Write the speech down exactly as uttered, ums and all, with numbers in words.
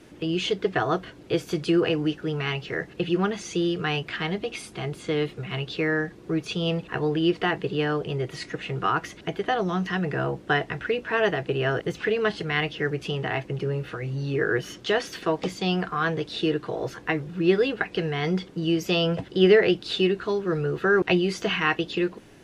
that you should develop is to do a weekly manicure. If you want to see my kind of extensive manicure routine, I will leave that video in the description box. I did that a long time ago, but I'm pretty proud of that video. It's pretty much a manicure routine that I've been doing for years. Just focusing on the cuticles, I really recommend using either a cuticle remover. I used to have a cuticle